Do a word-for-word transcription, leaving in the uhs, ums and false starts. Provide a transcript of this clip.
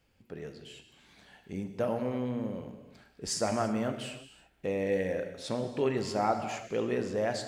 empresas. Então, esses armamentos é, são autorizados pelo Exército